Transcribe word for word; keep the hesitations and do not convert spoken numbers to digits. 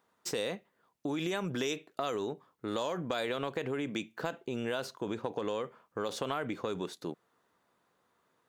William black আৰু lord বাইৰনকে ধৰি বিখ্যাত ইংৰাজ কবিসকলৰ ৰচনাৰ বিষয়বস্তু।